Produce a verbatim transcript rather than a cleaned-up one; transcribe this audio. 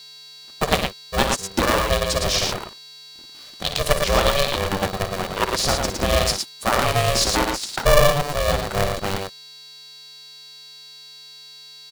Let's go to the shop. Thank you for joining. Sundays, Fridays,